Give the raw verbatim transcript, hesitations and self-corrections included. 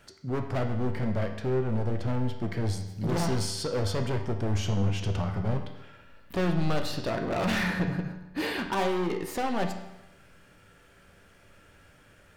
We'll probably come back to it in other times because this yeah. is a subject that there's so much to talk about. There's much to talk about. I so much